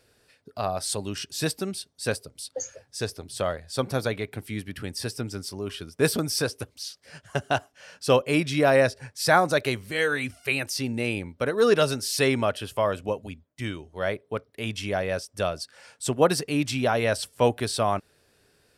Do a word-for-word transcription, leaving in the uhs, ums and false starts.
uh, solution systems, systems, systems. Sorry. Sometimes I get confused between systems and solutions. This one's systems. So A G I S sounds like a very fancy name, but it really doesn't say much as far as what we do, right? What A G I S does. So what does A G I S focus on?